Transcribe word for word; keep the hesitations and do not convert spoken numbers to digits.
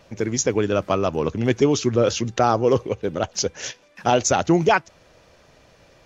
interviste a quelli della pallavolo, che mi mettevo sul, sul tavolo con le braccia alzate. Un gatto